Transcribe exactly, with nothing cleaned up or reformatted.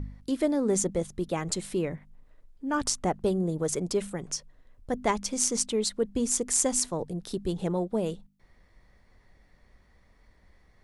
Even Elizabeth began to fear. Not that Bingley was indifferent, but that his sisters would be successful in keeping him away.